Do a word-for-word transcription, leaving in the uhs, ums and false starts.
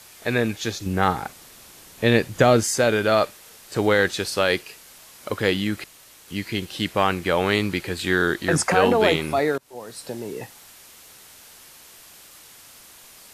and then it's just not. And it does set it up to where it's just like, okay, you can, you can keep on going because you're you're it's building. It's kind of like Fire Force to me.